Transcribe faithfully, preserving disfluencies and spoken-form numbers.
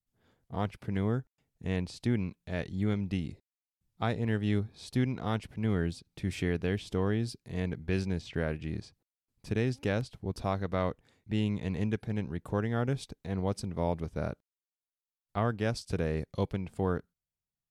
entrepreneur, and student at U M D. I interview student entrepreneurs to share their stories and business strategies. Today's guest will talk about being an independent recording artist and what's involved with that. Our guest today opened for